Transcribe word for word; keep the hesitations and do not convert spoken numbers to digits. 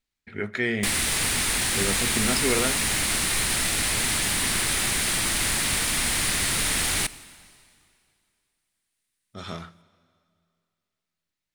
Creo que te vas al gimnasio, ¿verdad? Ajá.